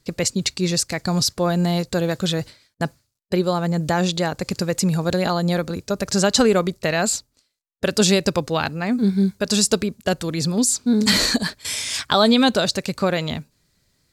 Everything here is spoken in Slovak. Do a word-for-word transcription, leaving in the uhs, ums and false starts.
také pesničky, že s kakaom spojené, ktoré akože na privolávania dažďa a takéto veci mi hovorili, ale nerobili to. Tak to začali robiť teraz, pretože je to populárne, mm-hmm. pretože si to pýta turizmus, mm. ale nemá to až také korene.